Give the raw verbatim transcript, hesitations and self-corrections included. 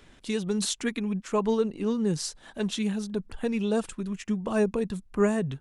She has been stricken with trouble and illness, and she hasn't a penny left with which to buy a bite of bread."